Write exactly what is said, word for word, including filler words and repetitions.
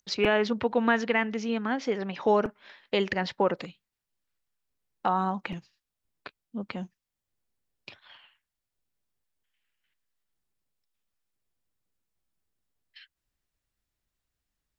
Ciudades un poco más grandes y demás, es mejor el transporte. Ah, ok, ok.